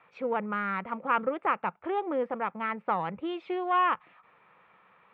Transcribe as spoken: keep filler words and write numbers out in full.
ชวนมาทำความรู้จักกับเครื่องมือสำหรับงานสอนที่ชื่อว่า